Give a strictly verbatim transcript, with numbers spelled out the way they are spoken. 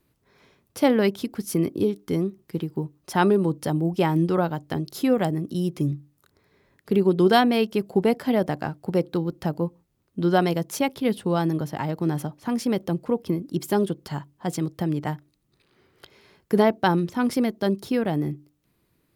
첼로의 키쿠치는 일 등, 그리고 잠을 못 자 목이 안 돌아갔던 키요라는 이 등. 그리고 노다메에게 고백하려다가 고백도 못하고 노다메가 치아키를 좋아하는 것을 알고 나서 상심했던 쿠로키는 입상조차 하지 못합니다. 그날 밤 상심했던 키요라는